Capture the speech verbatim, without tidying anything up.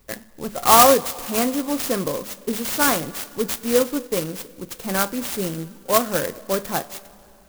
with all its tangible symbols, is a science which deals with things which cannot be seen or heard or touched,